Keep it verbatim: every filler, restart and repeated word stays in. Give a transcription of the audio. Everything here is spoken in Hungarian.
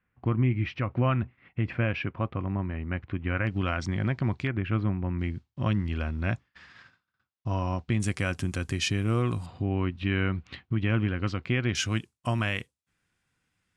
akkor mégiscsak van egy felsőbb hatalom, amely meg tudja regulázni. Nekem a kérdés azonban még annyi lenne a pénzek eltüntetéséről, hogy ugye elvileg az a kérdés, hogy amely